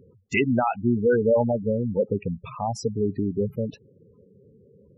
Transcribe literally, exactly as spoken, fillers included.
did not do very well in that game, what they can possibly do different.